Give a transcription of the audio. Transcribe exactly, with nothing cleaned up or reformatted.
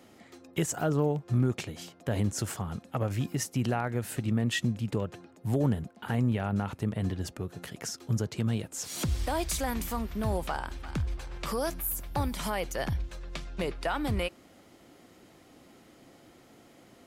Ist also möglich, dahin zu fahren. Aber wie ist die Lage für die Menschen, die dort wohnen, ein Jahr nach dem Ende des Bürgerkriegs? Unser Thema jetzt. Deutschlandfunk Nova. Kurz und heute. Mit Dominik